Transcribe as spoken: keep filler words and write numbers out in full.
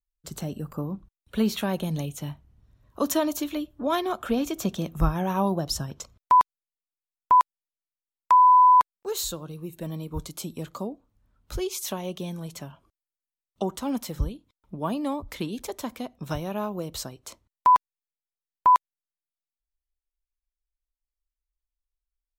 to take your call. Please try again later. Alternatively, why not create a ticket via our website? We're sorry we've been unable to take your call. Please try again later. Alternatively, why not create a ticket via our website?